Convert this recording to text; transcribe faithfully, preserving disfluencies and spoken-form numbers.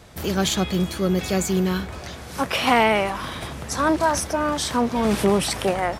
Ihrer Shoppingtour mit Yasina. Okay, Zahnpasta, Shampoo und Duschgel.